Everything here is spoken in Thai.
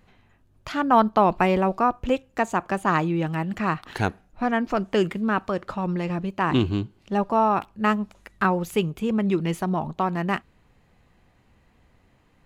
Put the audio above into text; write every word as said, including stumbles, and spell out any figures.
ถ้านอนต่อไปเราก็พลิกกระสับกระส่ายอยู่อย่างนั้นค่ะครับเพราะนั้นฝนตื่นขึ้นมาเปิดคอมเลยค่ะพี่ต่ายแล้วก็นั่งเอาสิ่งที่มันอยู่ในสมองตอนนั้นอะ